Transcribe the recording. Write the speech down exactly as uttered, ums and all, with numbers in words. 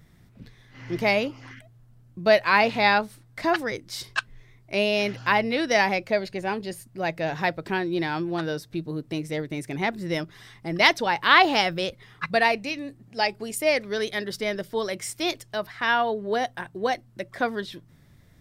Okay. But I have coverage. And I knew that I had coverage because I'm just like a hypochondriac, you know, I'm one of those people who thinks everything's going to happen to them. And that's why I have it. But I didn't, like we said, really understand the full extent of how, what, what the coverage